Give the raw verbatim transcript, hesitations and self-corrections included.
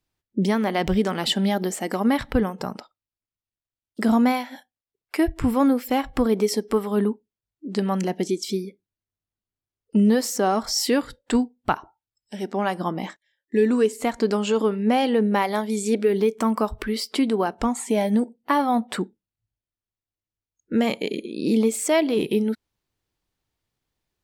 Bien à l'abri dans la chaumière de sa grand-mère peut l'entendre. « Grand-mère, que pouvons-nous faire pour aider ce pauvre loup ?» demande la petite fille. « Ne sors surtout pas, » répond la grand-mère. « Le loup est certes dangereux, mais le mal invisible l'est encore plus. Tu dois penser à nous avant tout. »« Mais il est seul et, et nous... »